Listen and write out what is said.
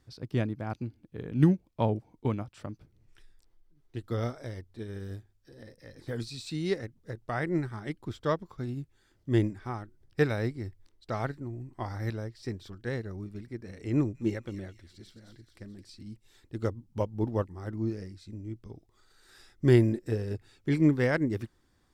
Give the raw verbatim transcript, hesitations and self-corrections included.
ageren i verden øh, nu og under Trump. Det gør, at øh, jeg vil sige, at, at Biden har ikke kunnet stoppe krige, men har heller ikke startet nogen, og har heller ikke sendt soldater ud, hvilket er endnu mere bemærkelsesværdigt, kan man sige. Det gør Bob Woodward meget ud af i sin nye bog. Men øh, hvilken verden, jeg vil